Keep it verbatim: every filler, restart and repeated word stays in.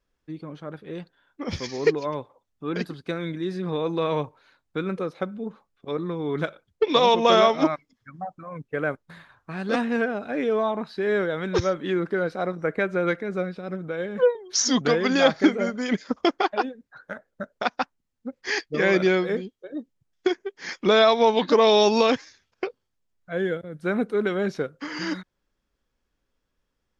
امريكا مش عارف ايه. فبقول له اه، بيقول لي انت بتتكلم انجليزي، فبقول له اه. بيقول لي انت بتحبه، فبقول له لا. لا فانا قلت والله له يا لا، عم. انا جمعت معاهم الكلام. آه لا يا- ايوه ما اعرفش ايه، ويعمل لي بقى بايده كده مش عارف ده كذا ده كذا مش عارف ده ايه، ده سوكا يمنع كذا. باليمين. ايوه. ده يا عيني هو يا ايه ابني. ايه. لا يا عم بكره والله. ايوه زي ما تقول يا باشا.